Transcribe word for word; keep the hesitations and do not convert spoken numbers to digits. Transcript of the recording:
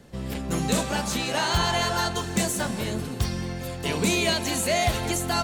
Não deu pra tirar ela do pensamento. Eu ia dizer que estava